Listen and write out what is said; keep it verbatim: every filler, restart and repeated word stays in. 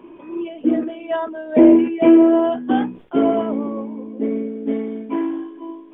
Can you hear me on the radio?